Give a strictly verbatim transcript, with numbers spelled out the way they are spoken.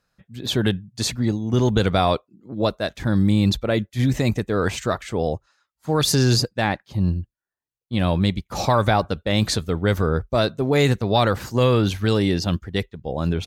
sort of disagree a little bit about what that term means, but I do think that there are structural forces that can, you know, maybe carve out the banks of the river, but the way that the water flows really is unpredictable, and there's